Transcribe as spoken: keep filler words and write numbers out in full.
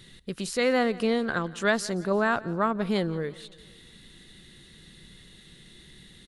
If you say that again, I'll dress and go out and rob a hen roost.